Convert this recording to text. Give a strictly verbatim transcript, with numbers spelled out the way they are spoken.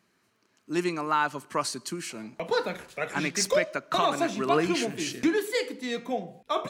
living a life of prostitution and expect a common relationship. Je le sais que tu es con. En plus,